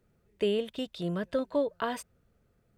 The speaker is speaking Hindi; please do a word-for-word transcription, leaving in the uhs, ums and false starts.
तेल की कीमतों को आस